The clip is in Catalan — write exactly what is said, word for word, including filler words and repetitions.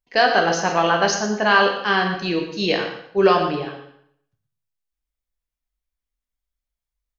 de la Serralada Central a Antioquia, Colòmbia.